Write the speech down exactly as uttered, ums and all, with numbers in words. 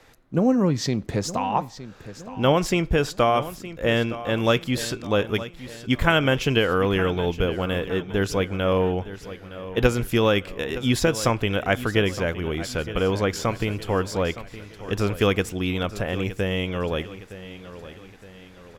No one really seemed pissed no off. Really seemed pissed off. No one seemed pissed no off, seemed pissed and off. and like you and, like, like, like you, you kind of mentioned it earlier a little bit when it, it there's like no, it doesn't feel like you said something. I forget exactly what you said, but it was like something towards like it doesn't feel like it's leading up to anything or like